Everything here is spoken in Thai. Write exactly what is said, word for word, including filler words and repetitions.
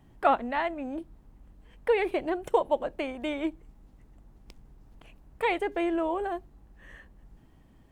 ก่อนหน้านี้ก็ยังเห็นน้ำท่วมปกติดีใครจะไปรู้ล่ะ